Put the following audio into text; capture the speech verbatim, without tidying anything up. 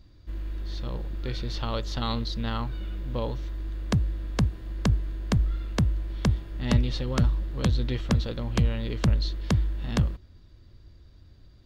So this is how it sounds now, both. And you say, well, where's the difference? I don't hear any difference. Uh,